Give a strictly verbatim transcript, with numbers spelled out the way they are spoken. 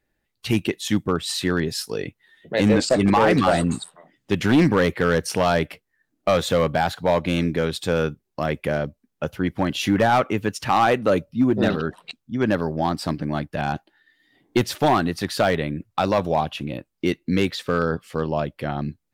take it super seriously. Right, in the, in my mind, the Dream Breaker, it's like, oh, so a basketball game goes to like a, a three point shootout if it's tied. Like you would never, you would never want something like that. It's fun. It's exciting. I love watching it. It makes for for like um,